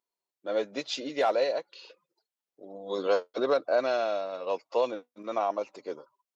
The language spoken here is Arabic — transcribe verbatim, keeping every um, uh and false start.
ما مديتش ايدي على اي اكل، وغالبا انا غلطان ان انا عملت كده.